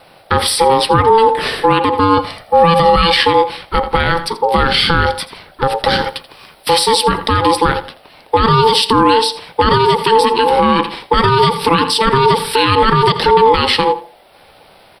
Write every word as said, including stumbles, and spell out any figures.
I've seen what an incredible revelation about the heart of God. This is what God is like. Not all the stories, not all the things that you've heard, not all the threats, not all the fear, not all the condemnation.